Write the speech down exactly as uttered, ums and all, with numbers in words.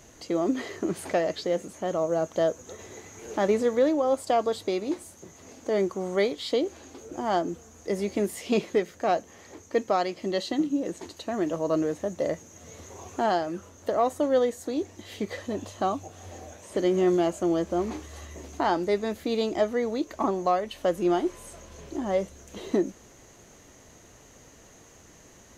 to him. This guy actually has his head all wrapped up. Uh, these are really well established babies. They're in great shape. Um, as you can see, they've got good body condition. He is determined to hold onto his head there. Um, they're also really sweet, if you couldn't tell, sitting here messing with them. Um, they've been feeding every week on large fuzzy mice. I